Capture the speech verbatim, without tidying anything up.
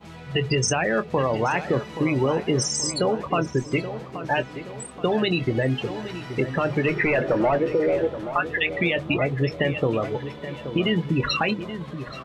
The desire for a lack of free will is so contradictory at so many dimensions. It's contradictory at the logical level, contradictory at the existential level. It is the height